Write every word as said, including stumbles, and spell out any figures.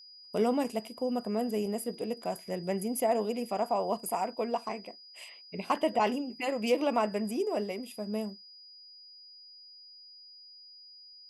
ولا هم يتلككوا هم كمان زي الناس اللي بتقول لك اصل البنزين سعره غلي فرفعوا اسعار كل حاجه؟ يعني حتى التعليم سعره بيغلى مع البنزين ولا ايه؟ مش فاهماهم.